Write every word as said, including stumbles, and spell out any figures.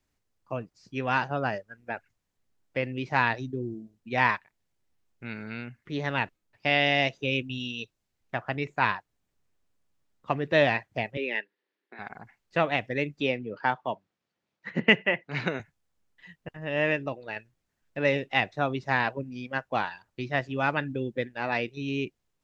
ของชีวะเท่าไหร่มันแบบเป็นวิชาที่ดูยากอะอืมพี่ถนัดแค่เคมีกับคณิตศาสตร์คอมพิวเตอร์อะแถมให้งานอ่าชอบแอบไปเล่นเกมอยู่ค่าคอม เออเป็นตรงนั้นก็เลยแอบชอบวิชาพวกนี้มากกว่าวิชาชีวะมันดูเป็นอะไรที่